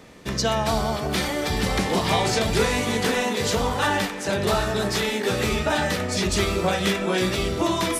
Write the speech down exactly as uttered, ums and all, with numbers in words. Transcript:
我好想对你对你宠爱，才短短几个礼拜，心情快因为你不